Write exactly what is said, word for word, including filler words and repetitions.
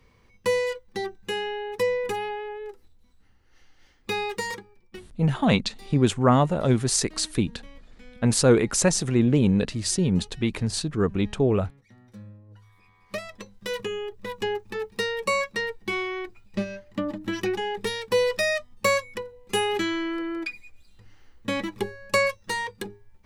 In height, he was rather over six feet, and so excessively lean that he seemed to be considerably taller.